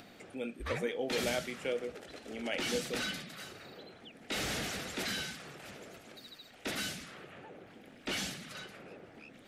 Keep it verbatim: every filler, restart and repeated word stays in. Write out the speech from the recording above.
when because they overlap each other, and you might miss them.